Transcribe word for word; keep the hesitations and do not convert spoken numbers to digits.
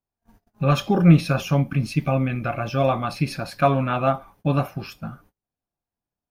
Les cornises són principalment de rajola massissa escalonada o de fusta.